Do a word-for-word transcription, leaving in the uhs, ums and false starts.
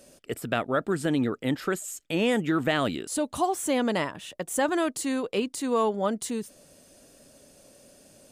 It's about representing your interests and your values. So call Sam and Ash at seven oh two, eight two zero, one two three.